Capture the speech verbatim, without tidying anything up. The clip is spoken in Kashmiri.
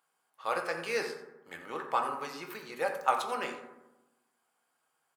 حٲرت انگیز! مےٚ میوٗل پنُن وظیفہٕ یہِ رٮ۪تھ اژوُنُے۔